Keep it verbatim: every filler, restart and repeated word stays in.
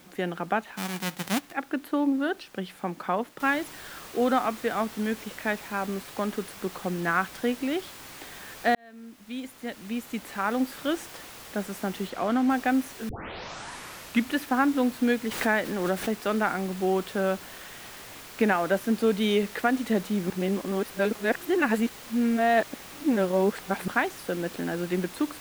wir einen Rabatt haben, der direkt abgezogen wird, sprich vom Kaufpreis, oder ob wir auch die Möglichkeit haben, Skonto zu bekommen nachträglich. Ähm, wie ist die, wie ist die Zahlungsfrist? Das ist natürlich auch nochmal ganz... Gibt es Verhandlungsmöglichkeiten oder vielleicht Sonderangebote? Genau, das sind so die quantitativen Preis zu ermitteln, also den Bezugs